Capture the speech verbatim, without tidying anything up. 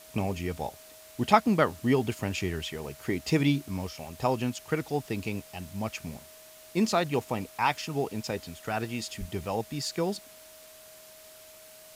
technology evolve. We're talking about real differentiators here, like creativity, emotional intelligence, critical thinking, and much more. Inside, you'll find actionable insights and strategies to develop these skills